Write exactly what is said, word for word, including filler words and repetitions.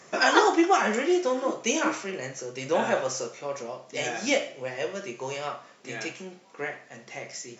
But a lot of people I really don't know. They are freelancer. They don't yeah. have a secure job, yeah. and yet wherever they going out, they yeah. taking Grab and taxi.